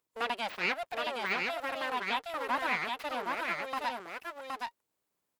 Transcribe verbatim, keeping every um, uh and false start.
உனக்கு சாவித்திரியின் வாழ்க்கை வரலாறு கேட்கும் போது ஆச்சரியமாக உள்ளது உள்ளது